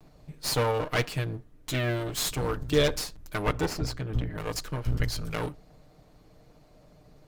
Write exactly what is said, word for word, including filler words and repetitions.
So I can do store get, and what this is going to do here, let's come up and make some note.